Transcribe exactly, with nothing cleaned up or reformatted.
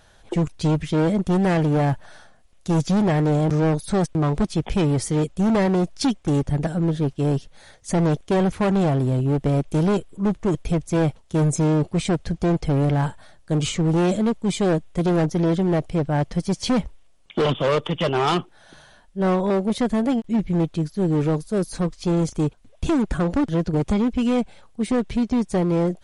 쭉 집에 디나리아 계지나네 로소 망부지 페이스리 디나네 찍디 단다 아메리게 산에 캘리포니아리아 유베 딜리 룹투 탭제 겐지 구쇼 투된 토요라 건슈에 아니 구쇼 드링한질레름나 페바 토지치 로소 토잖아 로 구쇼 단다 유비미틱 주기 로소 촉진스디 팅 당부 그래도 대리피게 구쇼 피디자네